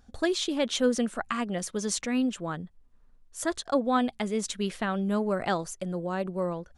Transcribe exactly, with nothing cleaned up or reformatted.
The place she had chosen for Agnes was a strange one, such a one as is to be found nowhere else in the wide world.